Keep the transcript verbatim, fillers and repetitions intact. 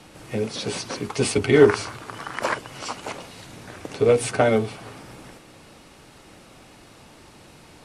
and it's just, it disappears. So that's kind of